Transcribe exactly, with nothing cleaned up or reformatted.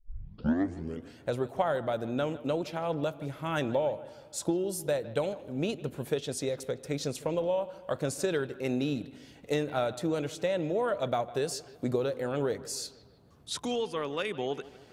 movement as required by the no, No Child Left Behind law. Schools that don't meet the proficiency expectations from the law are considered in need. And uh, to understand more about this, we go to Aaron Riggs. Schools are labeled